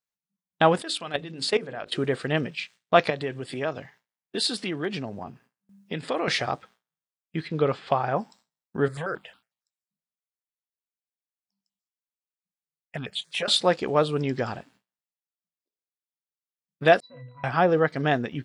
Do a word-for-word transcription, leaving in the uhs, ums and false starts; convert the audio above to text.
Now with this one, I didn't save it out to a different image, like I did with the other. This is the original one. In Photoshop, you can go to File, Revert. And it's just like it was when you got it. That said, I highly recommend that you